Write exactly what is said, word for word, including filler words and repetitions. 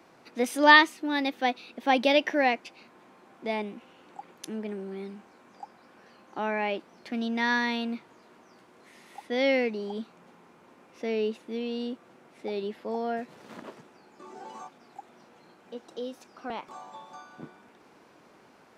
This last one, if I if I get it correct, then I'm gonna win. All right, twenty-nine, thirty, thirty-three, thirty-four. It is correct.